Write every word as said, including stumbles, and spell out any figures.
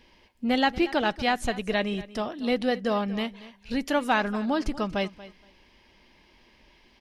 Nella piccola piazza di granito le due donne ritrovarono molti compagni